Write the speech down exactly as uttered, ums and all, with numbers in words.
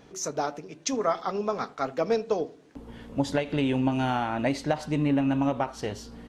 sa dating itsura ang mga kargamento. Most likely yung mga na-slash din nilang ng mga boxes